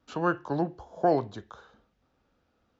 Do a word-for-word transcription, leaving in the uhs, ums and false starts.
свой клуб холдик